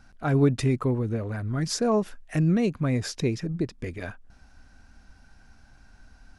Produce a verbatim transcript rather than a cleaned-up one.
I would take over their land myself and make my estate a bit bigger.